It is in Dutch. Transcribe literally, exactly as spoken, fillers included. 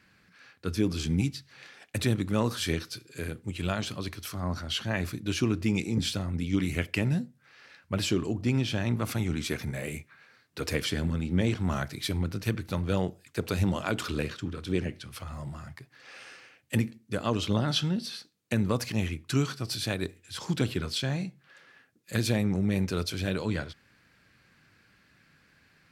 Dat wilden ze niet. En toen heb ik wel gezegd, uh, moet je luisteren, als ik het verhaal ga schrijven, er zullen dingen in staan die jullie herkennen. Maar er zullen ook dingen zijn waarvan jullie zeggen, nee, dat heeft ze helemaal niet meegemaakt. Ik zeg, maar dat heb ik dan wel, ik heb daar helemaal uitgelegd hoe dat werkt, een verhaal maken. En ik, de ouders lazen het. En wat kreeg ik terug? Dat ze zeiden, het is goed dat je dat zei. Er zijn momenten dat we zeiden, oh ja,